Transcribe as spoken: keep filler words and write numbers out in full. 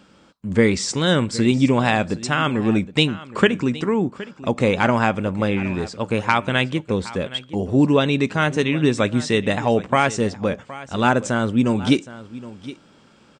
very slim. So then you don't have the time to really think critically through, okay, I don't have enough money to do this. Okay, how can I get those steps? Or who do I need to contact to do this? Like you said, that whole process. But a lot of times we don't get